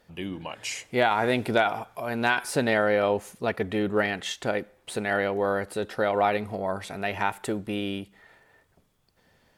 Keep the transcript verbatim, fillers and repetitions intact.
do much. Yeah, I think that in that scenario, like a Dude Ranch type scenario where it's a trail riding horse and they have to be